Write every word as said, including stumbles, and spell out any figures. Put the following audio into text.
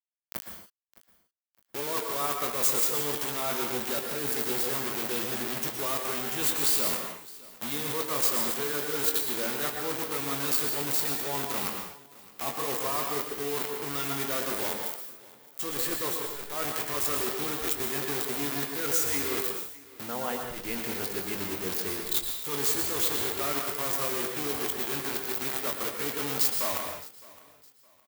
Coloco a ata da sessão ordinária do dia treze de dezembro de dois mil e vinte e quatro em discussão e em votação. Os vereadores que estiverem de acordo permaneçam como se encontram. Aprovado por unanimidade do voto. Solicito ao secretário que faça a leitura do expediente recebido de terceiros. Não há expediente recebido de terceiros. Solicito ao secretário que faça a leitura do expediente recebido da prefeita municipal.